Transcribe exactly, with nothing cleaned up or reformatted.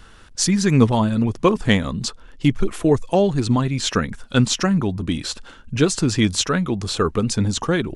Seizing the viand with both hands, he put forth all his mighty strength and strangled the beast, just as he had strangled the serpents in his cradle.